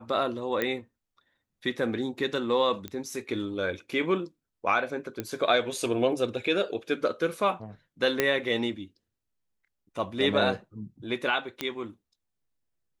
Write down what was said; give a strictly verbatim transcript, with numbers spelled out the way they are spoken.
بقى اللي هو ايه، في تمرين كده اللي هو بتمسك ال- الكيبل، وعارف انت بتمسكه، اي بص بالمنظر ده كده وبتبدأ ترفع. آه. ده اللي هي جانبي. طب ليه تمام. بقى؟ ليه تلعب الكيبل؟